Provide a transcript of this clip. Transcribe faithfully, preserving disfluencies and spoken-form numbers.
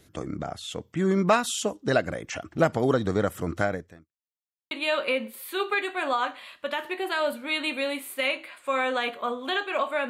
in basso, più in basso della Grecia. La paura di dover affrontare tempi. Video is super duper long, but that's because I was really really sick for like a little bit over a